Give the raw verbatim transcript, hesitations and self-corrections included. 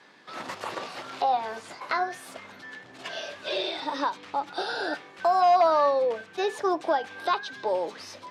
Elle's house. Oh, this looks like vegetables.